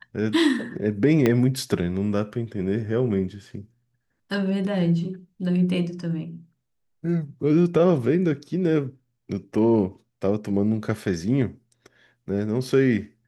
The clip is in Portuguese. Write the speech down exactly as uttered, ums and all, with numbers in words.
É, é bem, é muito estranho, não dá pra entender realmente, assim. É verdade. Não entendo também. Hum. Mas eu tava vendo aqui, né? Eu tô, tava tomando um cafezinho, né? Não sei.